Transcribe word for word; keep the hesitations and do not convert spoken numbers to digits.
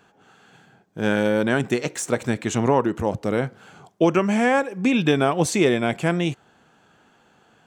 Eh, när jag inte är extra knäcker som radiopratare. Och de här bilderna och serierna kan ni